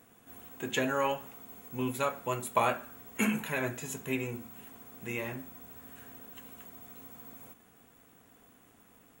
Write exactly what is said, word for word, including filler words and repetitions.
The general moves up one spot, kind of anticipating the end.